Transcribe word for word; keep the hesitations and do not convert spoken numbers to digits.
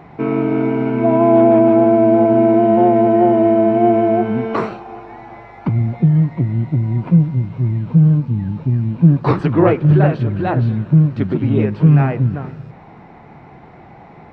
It's a great pleasure, pleasure to be here tonight.